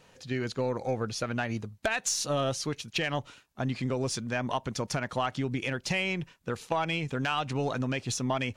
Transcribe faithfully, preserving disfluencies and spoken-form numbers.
to do is go over to seven ninety The Bets, uh, switch the channel, and you can go listen to them up until ten o'clock. You'll be entertained. They're funny. They're knowledgeable, and they'll make you some money.